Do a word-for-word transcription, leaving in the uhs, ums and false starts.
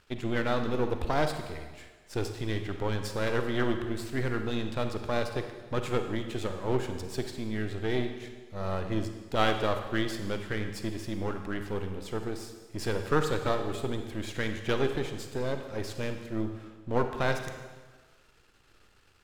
We are now in the middle of the plastic age, says teenager boy in Slat. Every year we produce three hundred million tons of plastic. Much of it reaches our oceans. At sixteen years of age, uh, he's dived off Greece and Mediterranean Sea to see more debris floating to the surface. He said, at first I thought we were swimming through strange jellyfish. Instead, I swam through more plastic